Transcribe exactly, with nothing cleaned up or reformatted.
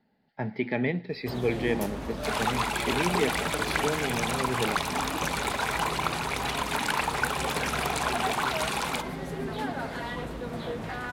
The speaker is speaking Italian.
Anticamente si svolgevano festeggiamenti civili e processioni in onore della santa.